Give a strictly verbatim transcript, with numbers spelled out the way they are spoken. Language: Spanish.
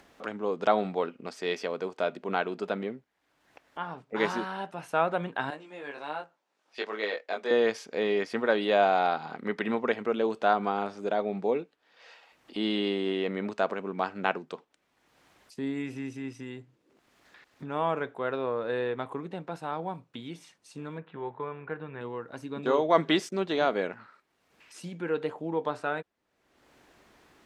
Por ejemplo, Dragon Ball. No sé si a vos te gusta, tipo Naruto también. Ah, Porque sí, ah, pasado también anime, ¿verdad? sí, porque antes eh, siempre había... Mi primo, por ejemplo, le gustaba más Dragon Ball y a mí me gustaba, por ejemplo, más Naruto. Sí, sí, sí, sí. No recuerdo. Eh, me acuerdo que también pasaba One Piece, si no me equivoco, en Cartoon Network. Así Yo cuando. One Piece no llegué a ver. Sí, pero te juro, pasaba